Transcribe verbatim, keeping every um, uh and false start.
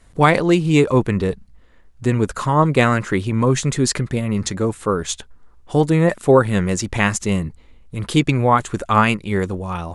Quietly he opened it. Then with calm gallantry he motioned to his companion to go first, holding it for him as he passed in, and keeping watch with eye and ear the while.